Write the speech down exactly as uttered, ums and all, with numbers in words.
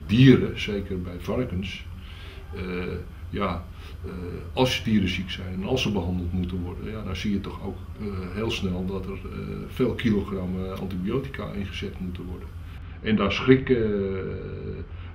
dieren, zeker bij varkens, uh, ja, uh, als dieren ziek zijn en als ze behandeld moeten worden, ja, dan zie je toch ook uh, heel snel dat er uh, veel kilogrammen antibiotica ingezet moeten worden. En daar schrikken uh,